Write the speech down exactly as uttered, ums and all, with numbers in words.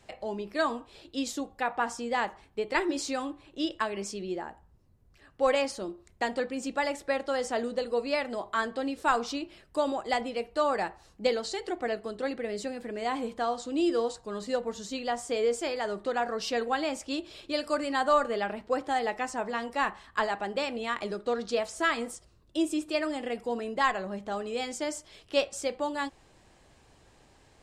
Omicron y su capacidad de transmisión y agresividad. Por eso, tanto el principal experto de salud del gobierno, Anthony Fauci, como la directora de los Centros para el Control y Prevención de Enfermedades de Estados Unidos, conocido por sus siglas C D C, la doctora Rochelle Walensky, y el coordinador de la respuesta de la Casa Blanca a la pandemia, el doctor Jeff Zients, insistieron en recomendar a los estadounidenses que se pongan